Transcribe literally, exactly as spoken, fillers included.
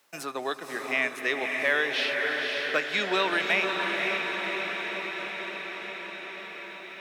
of the work of your hands, they will perish, but you will remain.